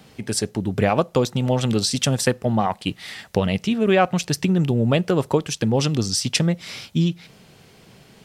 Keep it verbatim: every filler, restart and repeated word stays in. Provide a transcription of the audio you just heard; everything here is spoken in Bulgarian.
се подобряват, т.е. ние можем да засичаме все по-малки планети и вероятно ще стигнем до момента, в който ще можем да засичаме и